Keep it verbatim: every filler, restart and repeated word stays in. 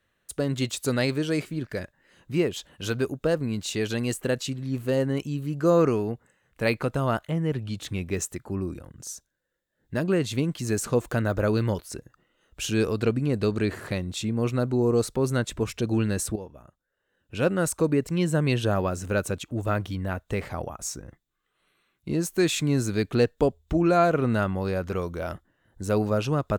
spędzić co najwyżej chwilkę. Wiesz, żeby upewnić się, że nie stracili weny i wigoru, trajkotała energicznie gestykulując. Nagle dźwięki ze schowka nabrały mocy. Przy odrobinie dobrych chęci można było rozpoznać poszczególne słowa. Żadna z kobiet nie zamierzała zwracać uwagi na te hałasy. Jesteś niezwykle popularna, moja droga, zauważyła